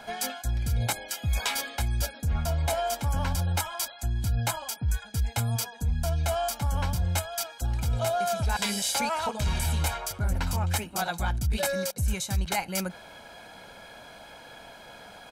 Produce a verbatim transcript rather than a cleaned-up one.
In the street, hold on to the seat. Burn a concrete while I ride the beat. And if you see a shiny black Lamborghini